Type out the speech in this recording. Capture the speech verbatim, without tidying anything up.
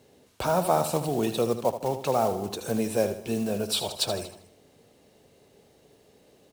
Pa fath o fwyd oedd y bobl dlawd yn ei dderbyn yn y tlotai?